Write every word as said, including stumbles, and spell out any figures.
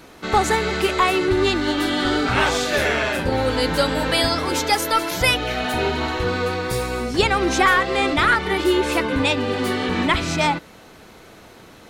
Pozemky aj mění, kvůli tomu byl už často křik. Jenom žádné nádraží však není naše.